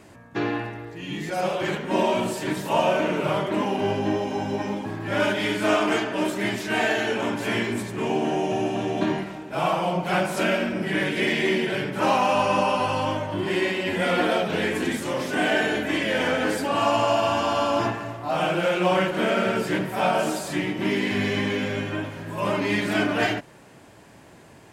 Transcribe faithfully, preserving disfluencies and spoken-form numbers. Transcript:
Dieser Rhythmus ist voller Glut, ja, dieser Rhythmus geht schnell und ins Blut. Darum tanzen wir jeden Tag, jeder dreht sich so schnell, wie er es mag. Alle Leute sind fasziniert von diesem Rhythmus.